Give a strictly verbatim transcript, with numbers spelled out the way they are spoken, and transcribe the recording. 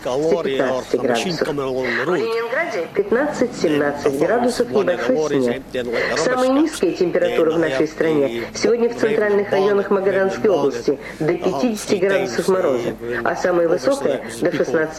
пятнадцать градусов. В Ленинграде пятнадцать-семнадцать градусов, небольшой снег. Самая низкая температура в нашей стране сегодня в центральных районах Магаданской области до пятидесяти градусов мороза, а самая высокая до шестнадцати